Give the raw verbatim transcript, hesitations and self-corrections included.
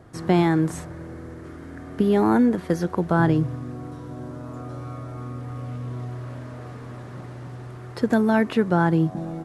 Expands beyond the physical body to the larger body.